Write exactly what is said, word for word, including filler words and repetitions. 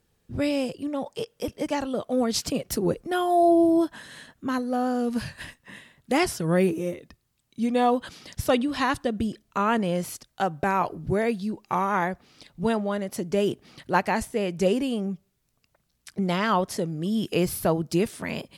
red, you know, it, it, it got a little orange tint to it. No, my love, that's red, you know? So you have to be honest about where you are when wanting to date. Like I said, dating now to me is so different.